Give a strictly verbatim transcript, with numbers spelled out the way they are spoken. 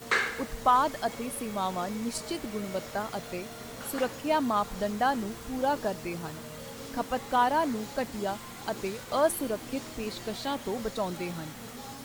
ਉਤਪਾਦ ਅਤੇ ਸੇਵਾਵਾਂ ਨਿਸ਼ਚਿਤ ਗੁਣਵੱਤਾ ਅਤੇ ਸੁਰੱਖਿਆ ਮਾਪਦੰਡਾਂ ਨੂੰ ਪੂਰਾ ਕਰਦੇ ਹਨ, ਖਪਤਕਾਰਾਂ ਨੂੰ ਘਟੀਆ ਅਤੇ ਅਸੁਰੱਖਿਅਤ ਪੇਸ਼ਕਸ਼ਾਂ ਤੋਂ ਬਚਾਉਂਦੇ ਹਨ।